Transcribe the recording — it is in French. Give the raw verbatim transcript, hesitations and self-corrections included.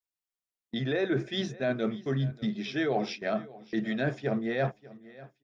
Il est le fils d'un homme politique géorgien et d'une infirmière.